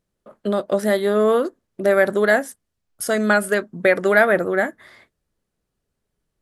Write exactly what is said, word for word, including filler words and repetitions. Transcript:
No, o sea, yo de verduras soy más de verdura, verdura.